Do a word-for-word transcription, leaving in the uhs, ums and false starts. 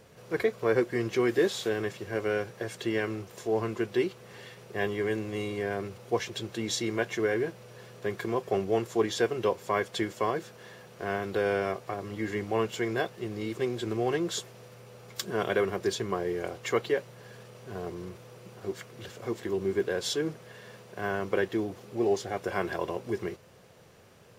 Okay, well I hope you enjoyed this, and if you have a F T M four hundred D and you're in the um, Washington D C metro area, then come up on one forty-seven dot five two five, and uh, I'm usually monitoring that in the evenings and the mornings. Uh, I don't have this in my uh, truck yet. Um, hope, hopefully we'll move it there soon, um, but I do will also have the handheld with me.